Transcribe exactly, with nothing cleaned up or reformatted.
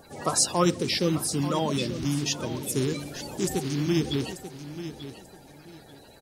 was heute schon zu neuen Widerständen führt, ist es möglich,